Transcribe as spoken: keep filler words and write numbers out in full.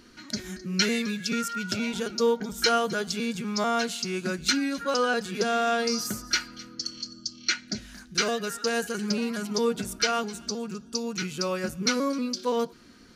Nem me despedir, já tô com saudade demais. Chega de falar de ice, drogas com essas minas, noites, carros, tudo, tudo e joias, não me importa.